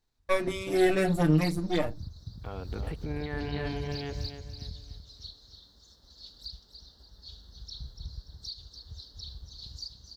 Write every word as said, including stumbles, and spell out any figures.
Đi lên rừng hay xuống biển? Ờ, tôi thích